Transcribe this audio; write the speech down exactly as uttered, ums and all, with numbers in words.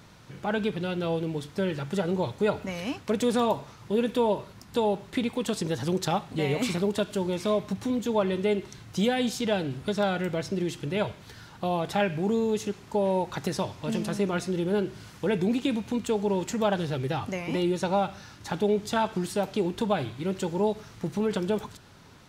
빠르게 변화 나오는 모습들 나쁘지 않은 것 같고요. 네. 그쪽에서 오늘은 또, 또 필이 꽂혔습니다. 자동차. 네. 예, 역시 자동차 쪽에서 부품주 관련된 디아이씨라는 회사를 말씀드리고 싶은데요. 어, 잘 모르실 것 같아서 어, 좀 음. 자세히 말씀드리면 원래 농기계 부품 쪽으로 출발하는 회사입니다. 네. 근데 이 회사가 자동차, 굴삭기, 오토바이 이런 쪽으로 부품을 점점 확